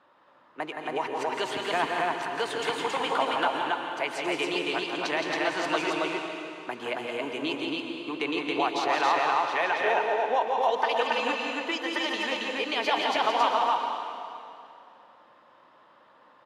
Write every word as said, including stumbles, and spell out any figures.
慢点，慢点，我这个水看，这个水我都没搞完了，再再点力，挺起来，起来是什么鱼？什么鱼？慢点，慢点，用点力，用点力，哇，起来了，起来了，哇哇哇，好大一条鲤鱼，对着这个鲤鱼点两下，两下好不好？好不好？